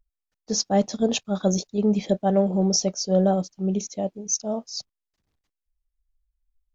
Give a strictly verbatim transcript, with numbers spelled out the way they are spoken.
Des Weiteren sprach er sich gegen die Verbannung Homosexueller aus dem Militärdienst aus.